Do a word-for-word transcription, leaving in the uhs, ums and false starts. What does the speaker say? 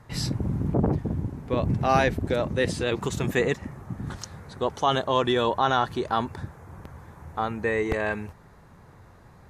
But I've got this uh, custom fitted. So I've got Planet Audio Anarchy amp and a um,